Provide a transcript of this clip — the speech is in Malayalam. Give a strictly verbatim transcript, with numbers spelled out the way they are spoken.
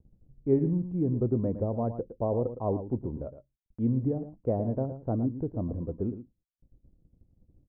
എഴുന്നൂറ്റി എൺപത് മെഗാവാട്ട് പവർ ഔട്ട്പുട്ടുണ്ട്. ഇന്ത്യ കാനഡ സംയുക്ത സംരംഭത്തിൽ